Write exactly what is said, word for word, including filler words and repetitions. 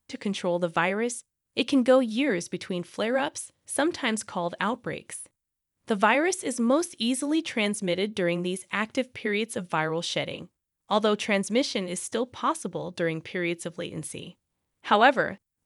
To control the virus, it can go years between flare-ups, sometimes called outbreaks. The virus is most easily transmitted during these active periods of viral shedding, although transmission is still possible during periods of latency. However,